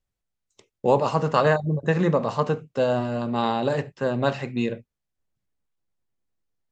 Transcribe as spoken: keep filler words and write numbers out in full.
وابقى حاطط عليها قبل ما تغلي، ببقى حاطط آه، معلقه آه، ملح كبيره.